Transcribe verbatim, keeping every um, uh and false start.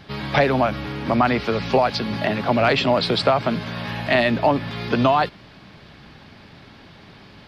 Paid all my, my money for the flights and, and accommodation, all that sort of stuff, and, and on the night